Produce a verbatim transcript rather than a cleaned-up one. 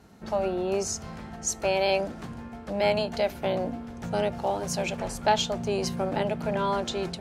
Employees spanning many different clinical and surgical specialties, from endocrinology to